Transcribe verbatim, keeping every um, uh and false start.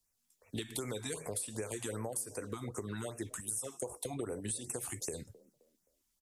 L'hebdomadaire considère également cet album comme l'un des plus importants de la musique africaine.